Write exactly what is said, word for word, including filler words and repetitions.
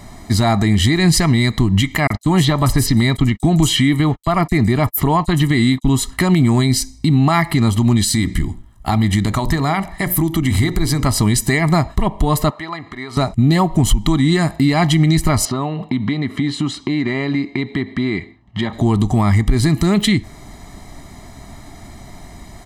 em gerenciamento de cartões de abastecimento de combustível para atender a frota de veículos, caminhões e máquinas do município. A medida cautelar é fruto de representação externa proposta pela empresa Neoconsultoria e Administração e Benefícios Eireli E P P. De acordo com a representante,